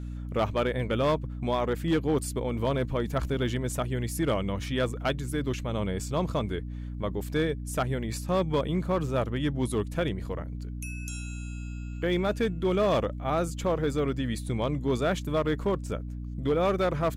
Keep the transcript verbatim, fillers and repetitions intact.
رهبر انقلاب معرفی قدس به عنوان پایتخت رژیم صهیونیستی را ناشی از عجز دشمنان اسلام خوانده و گفته صهیونیست‌ها با این کار ضربه بزرگتری می‌خورند. قیمت دلار از چهار هزار و دویست تومان گذشت و رکورد زد. دلار در هفت